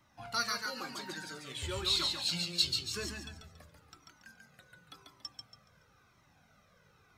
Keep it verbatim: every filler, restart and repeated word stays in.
大家购买这个的时候也需要小心谨慎。